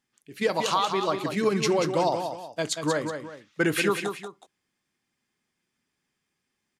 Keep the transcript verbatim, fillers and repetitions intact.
If you have a hobby, like if you enjoy golf, that's great. But if you're